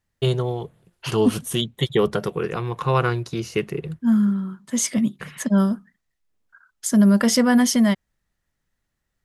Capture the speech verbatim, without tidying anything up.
家の動物一匹おったところであんま変わらん気してて。ああ、確かに。その、その昔話内